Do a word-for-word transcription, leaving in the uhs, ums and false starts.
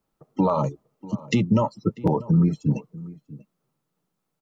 Bligh did not support the mutiny.